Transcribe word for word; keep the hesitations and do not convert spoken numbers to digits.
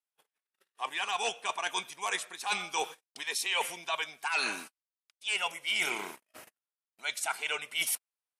Abrirá la boca para continuar expresando mi deseo fundamental. Quiero vivir. No exagero ni pizca.